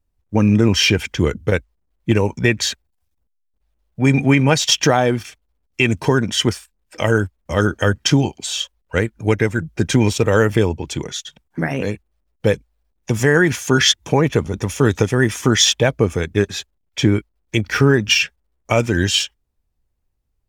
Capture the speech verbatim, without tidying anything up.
one little shift to it. But, you know, it's, we, we must strive in accordance with our, our, our tools, right? Whatever the tools that are available to us. Right. right? But the very first point of it, the first, the very first step of it is to encourage others